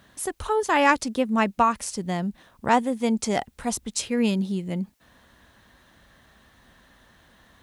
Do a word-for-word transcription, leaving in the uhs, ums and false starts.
Suppose I ought to give my box to them rather than to Presbyterian heathen.